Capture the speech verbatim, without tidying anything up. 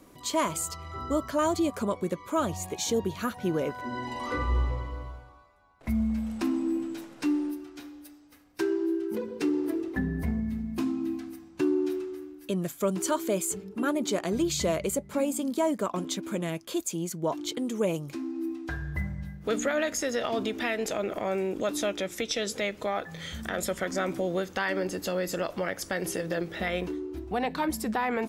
Chest, will Claudia come up with a price that she'll be happy with? In the front office, manager Alicia is appraising yoga entrepreneur Kitty's watch and ring. With Rolexes, it all depends on, on what sort of features they've got. Um, so, for example, with diamonds, it's always a lot more expensive than plain. When it comes to diamonds,